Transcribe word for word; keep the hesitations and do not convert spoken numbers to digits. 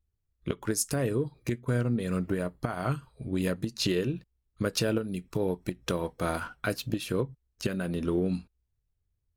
Lukristayo gikwero nino dwe apar wi abicel macalo ni po pi to pa Archbishop Janani Luum.